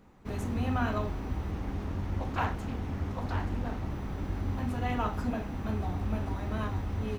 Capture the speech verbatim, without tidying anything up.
เรซูเม่มาเราโอกาสที่โอกาสที่แบบมันจะได้รับคือมันมันน้อยมันน้อยมากที่